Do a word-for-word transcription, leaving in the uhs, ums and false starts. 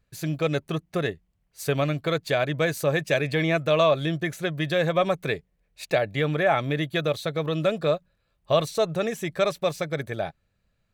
ଙ୍କ ନେତୃତ୍ୱରେ ସେମାନଙ୍କର ଚାରି ବାଇ ଶହେ ଚାରି ଜଣିଆ ଦଳ ଅଲିମ୍ପିକ୍ସରେ ବିଜୟ ହେବା ମାତ୍ରେ ଷ୍ଟାଡିୟମରେ ଆମେରିକୀୟ ଦର୍ଶକବୃନ୍ଦଙ୍କ ହର୍ଷଧ୍ୱନି ଶିଖର ସ୍ପର୍ଶ କରିଥିଲା।